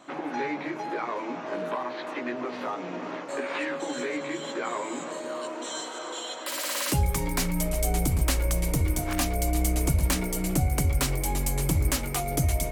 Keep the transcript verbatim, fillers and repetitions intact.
who laid him down and basked him in the sun, the few who laid him down.